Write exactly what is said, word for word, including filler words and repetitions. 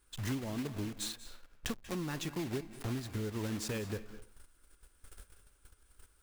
drew on the boots, took the magical whip from his girdle, and said,